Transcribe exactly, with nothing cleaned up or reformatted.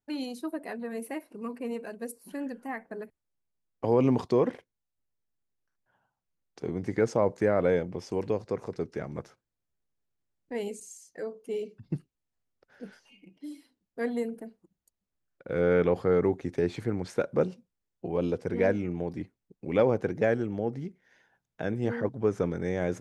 يشوفك قبل ما يسافر، ممكن يبقى البيست فريند بتاعك ولا؟ هو اللي مختار. طيب انت كده صعبتيها عليا، بس برضه هختار خطيبتي عامة. كويس، اوكي. قولي انت. أه لو خيروكي تعيشي في المستقبل ولا ترجعي مم. للماضي؟ ولو هترجعي للماضي، انهي مم. حقبة زمنية عايزة